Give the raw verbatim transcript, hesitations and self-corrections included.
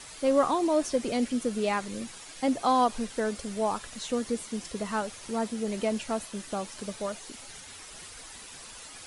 They were almost at the entrance of the avenue, and all preferred to walk the short distance to the house rather than again trust themselves to the horses.